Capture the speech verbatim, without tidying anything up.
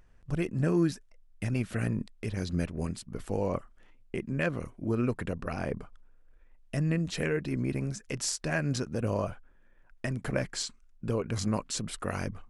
But it knows any friend it has met once before. It never will look at a bribe. And in charity meetings, it stands at the door and collects, though it does not subscribe.